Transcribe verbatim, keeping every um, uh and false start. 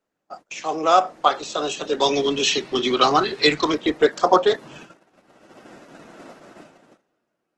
সংলাপ পাকিস্তানের সাথে বঙ্গবন্ধু শেখ মুজিবুর রহমানের, এরকম একটি প্রেক্ষাপটে